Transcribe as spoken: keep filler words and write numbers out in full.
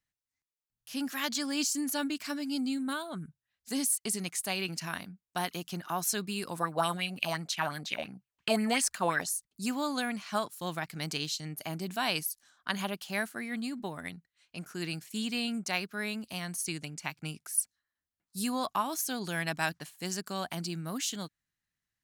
Congratulations on becoming a new mom. This is an exciting time, but it can also be overwhelming and challenging. In this course, you will learn helpful recommendations and advice on how to care for your newborn, including feeding, diapering, and soothing techniques. You will also learn about the physical and emotional